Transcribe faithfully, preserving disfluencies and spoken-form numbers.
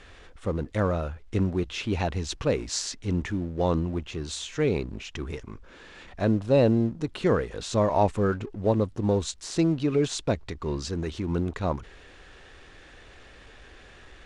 from an era in which he had his place into one which is strange to him. And then the curious are offered one of the most singular spectacles in the human comedy.